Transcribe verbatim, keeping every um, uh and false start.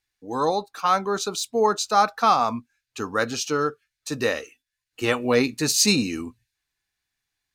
world congress of sports dot com to register today. Can't wait to see you.